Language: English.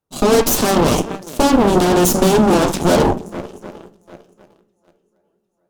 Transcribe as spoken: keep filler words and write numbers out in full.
Forbes Highway, formerly known as Main North Road.